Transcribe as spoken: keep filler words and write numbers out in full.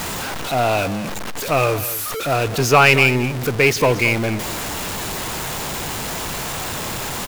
um, of uh, designing the baseball game and